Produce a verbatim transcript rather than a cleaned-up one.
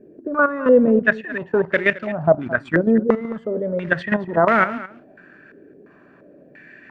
El tema de meditación, he hecho descargar unas aplicaciones de, sobre meditaciones grabadas.